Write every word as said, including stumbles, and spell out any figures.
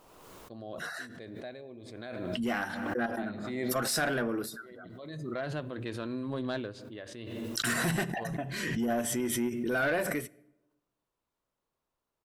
como intentar evolucionarnos. Ya, claro. Decir, forzar la evolución. Ponen su raza porque son muy malos y así. Ya, sí, sí. La verdad es que sí.